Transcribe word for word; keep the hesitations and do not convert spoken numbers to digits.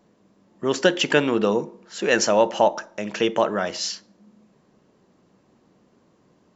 Roasted Chicken Noodle sweet and Sour Pork and Claypot Rice